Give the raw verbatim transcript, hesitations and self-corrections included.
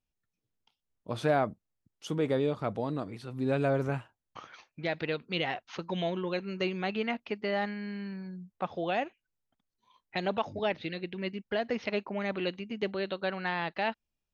O sea, supe que había ido a Japón, no vi esos videos, la verdad. Ya, pero mira, fue como a un lugar donde hay máquinas que te dan para jugar. O sea, no para jugar, sino que tú metes plata y sacas como una pelotita y te puede tocar una caja.